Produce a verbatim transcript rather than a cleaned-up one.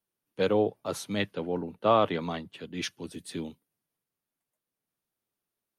Però as metta voluntariamaing a disposiziun.